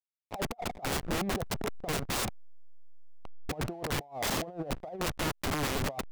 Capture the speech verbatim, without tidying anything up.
Hey, that's like, you got my daughter, my, one of their favourite things to do is